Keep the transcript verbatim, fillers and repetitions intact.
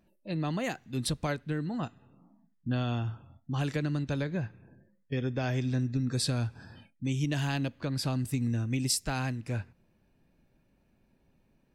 And mamaya, dun sa partner mo nga, na mahal ka naman talaga. Pero dahil nandun ka sa may hinahanap kang something na may listahan ka,